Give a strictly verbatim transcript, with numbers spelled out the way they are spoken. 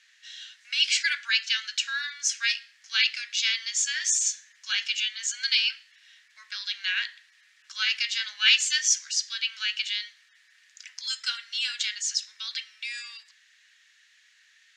Make sure to break down the terms, right? Glycogenesis, glycogen is in the name, we're building that. Glycogenolysis, we're splitting glycogen. Gluconeogenesis, we're building new